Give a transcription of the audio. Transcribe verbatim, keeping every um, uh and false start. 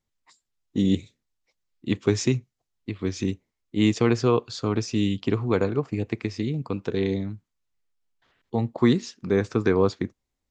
Y, y pues sí, y pues sí. Y sobre eso, sobre si quiero jugar algo, fíjate que sí, encontré un quiz de estos de BuzzFeed.